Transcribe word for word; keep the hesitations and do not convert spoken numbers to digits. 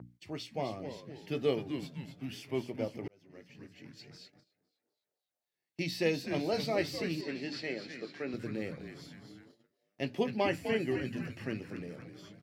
responds to those who spoke about the resurrection of Jesus. He says, unless I see in his hands the print of the nails, and put my finger into the print of the nails,